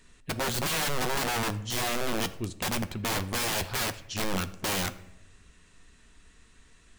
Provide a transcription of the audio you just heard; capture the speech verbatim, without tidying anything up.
It was now in the middle of June, and it was getting to be a very hot June up there.